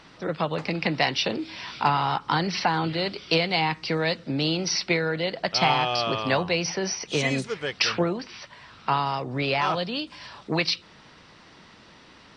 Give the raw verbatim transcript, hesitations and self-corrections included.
The Republican convention, uh, unfounded, inaccurate, mean-spirited attacks uh, with no basis in truth, uh, reality, uh. which